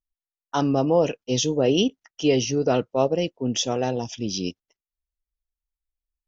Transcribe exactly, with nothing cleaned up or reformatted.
Amb amor és obeït qui ajuda el pobre i consola l'afligit.